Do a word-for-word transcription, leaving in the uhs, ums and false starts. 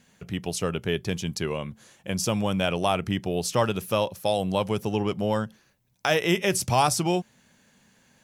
people started to pay attention to him, and someone that a lot of people started to fell, fall in love with a little bit more. I, it's possible.